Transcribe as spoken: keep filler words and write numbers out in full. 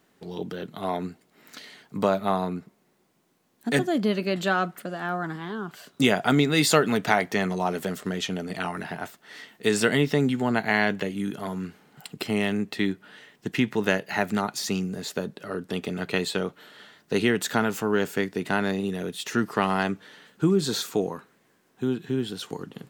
a little bit. Um, but um, I thought it, they did a good job for the hour and a half. Yeah, I mean, they certainly packed in a lot of information in the hour and a half. Is there anything you want to add that you um can to the people that have not seen this, that are thinking, okay, so they hear it's kind of horrific, they kind of, you know, it's true crime. Who is this for? Who who is this for, Dan?